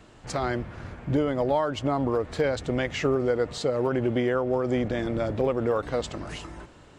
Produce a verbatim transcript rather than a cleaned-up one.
Time doing a large number of tests to make sure that it's uh, ready to be airworthy and uh, delivered to our customers.